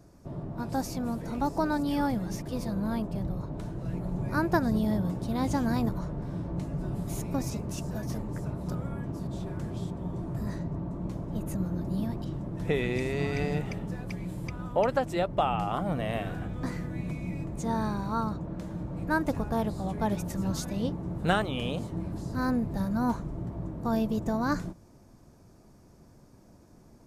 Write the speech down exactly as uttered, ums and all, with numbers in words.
私もタバコの匂いは好きじゃないけど、あんたの匂いは嫌いじゃないの。少し近づくと、いつもの匂い。へえ、俺たちやっぱ合うね。じゃあなんて答えるか分かる質問していい？何？あんたの恋人は？